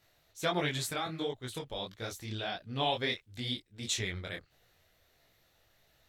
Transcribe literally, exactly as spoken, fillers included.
Stiamo registrando questo podcast il nove di dicembre.